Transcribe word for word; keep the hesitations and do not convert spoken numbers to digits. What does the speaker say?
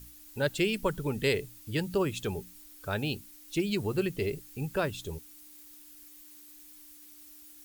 నా చెయ్యి పట్టుకుంటే ఎంతో ఇష్టము, కానీ చెయ్యి వదిలితే ఇంకా ఇష్టము.